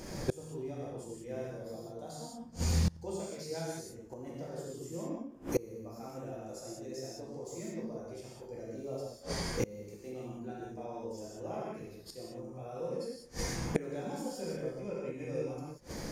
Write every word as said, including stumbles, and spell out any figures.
Eso estudia la posibilidad de rebajar la tasa, cosa que se hace con esta resolución, eh, bajando la tasa de interés al dos por ciento para aquellas cooperativas eh, que tengan un plan de pago saludable, que sean buenos pagadores, pero que además hace retroactivo el primero de marzo.